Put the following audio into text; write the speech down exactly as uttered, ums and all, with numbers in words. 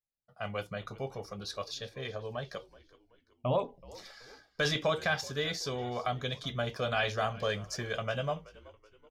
I'm with Michael Bockel from the Scottish F A. Hello, Michael. Hello. Busy podcast today, so I'm going to keep Michael and I's rambling to a minimum.